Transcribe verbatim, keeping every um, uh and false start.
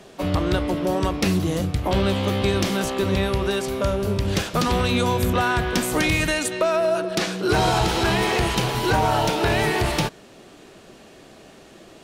I never wanna be that. Only forgiveness can heal this hurt, and only your flight can free this bird. Love me, love me.